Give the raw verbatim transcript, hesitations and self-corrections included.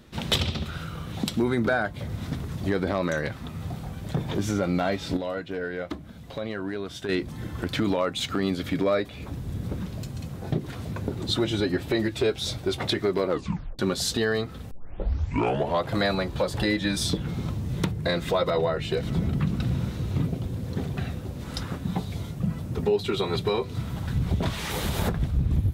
Moving back, you have the helm area. This is a nice large area, plenty of real estate for two large screens if you'd like. Switches at your fingertips. This particular boat has Yamaha steering, Yamaha command link plus gauges, and fly-by-wire shift. The bolsters on this boat